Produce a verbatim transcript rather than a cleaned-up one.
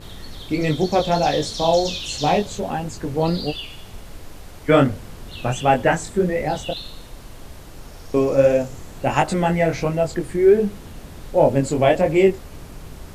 gegen den Wuppertaler S V zwei zu eins gewonnen. Jörn, was war das für eine erste? So, äh, da hatte man ja schon das Gefühl, oh, wenn es so weitergeht,